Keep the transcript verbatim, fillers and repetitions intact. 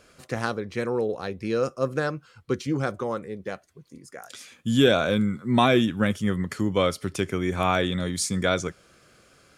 to have a general idea of them, but you have gone in depth with these guys. Yeah, and my ranking of Makuba is particularly high. You know, you've seen guys like